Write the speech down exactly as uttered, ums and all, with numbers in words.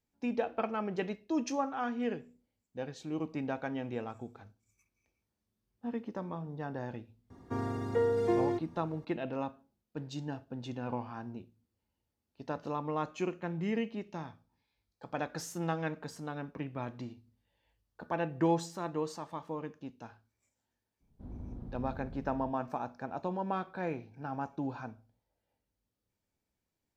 tidak pernah menjadi tujuan akhir dari seluruh tindakan yang dia lakukan. Mari kita menyadari bahwa kita mungkin adalah penjinah-penjinah rohani. Kita telah melacurkan diri kita kepada kesenangan-kesenangan pribadi, kepada dosa-dosa favorit kita. Dan bahkan kita memanfaatkan atau memakai nama Tuhan